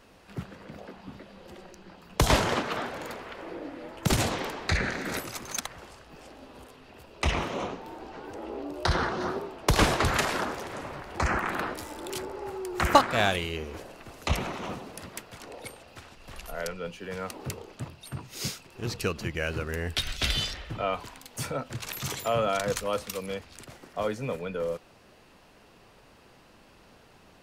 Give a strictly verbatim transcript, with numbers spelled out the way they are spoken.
Fuck out of here. Alright, I'm done shooting now. I just killed two guys over here. Oh. Oh no, I had the last one's on me. Oh, he's in the window.